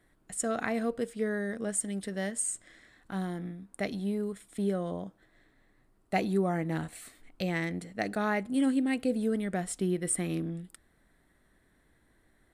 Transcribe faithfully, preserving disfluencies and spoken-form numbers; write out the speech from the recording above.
So I hope if you're listening to this, um, that you feel that you are enough, and that God, you know, he might give you and your bestie the same